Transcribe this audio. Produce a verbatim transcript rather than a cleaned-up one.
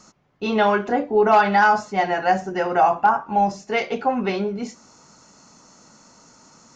Inoltre curò in Austria e nel resto d'Europa mostre e convegni di